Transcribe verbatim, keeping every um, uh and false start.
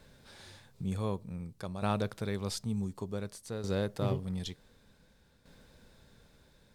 mýho kamaráda, který vlastní můj koberec tečka cé zet a hmm. oni říkají,